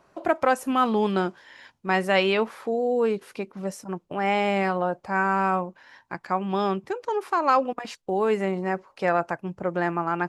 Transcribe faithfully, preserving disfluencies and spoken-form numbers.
para a próxima aluna, mas aí eu fui, fiquei conversando com ela, tal, acalmando, tentando falar algumas coisas, né? Porque ela tá com um problema lá na